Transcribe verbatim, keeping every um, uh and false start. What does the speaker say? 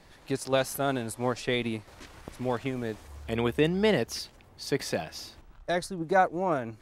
Gets less sun and it's more shady, it's more humid. And within minutes, success. Actually, we got one.